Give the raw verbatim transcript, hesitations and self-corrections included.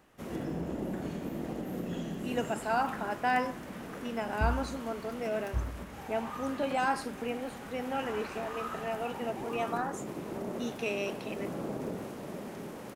Y lo pasaba fatal y nadábamos un montón de horas. Y a un punto ya sufriendo, sufriendo, le dije a mi entrenador que no podía más y que, que